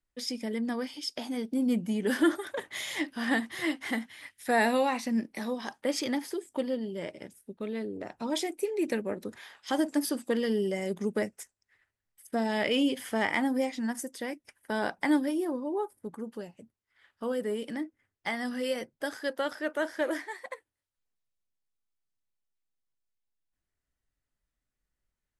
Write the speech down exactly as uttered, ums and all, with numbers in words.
يخش يكلمنا وِحِش، إحنا الاتنين ندّي له. ف فهو عشان هو ح راشق نَفْسه في كل ال في كل ال هو عشان الteam leader برضه، حاطط نَفْسه في كل الجروبات. فإيه، فأنا وهي عشان نَفْس الtrack، فأنا وهي وهو في جروب واحد، هو يضايقنا، أنا وهي طخ، طخ، طخ.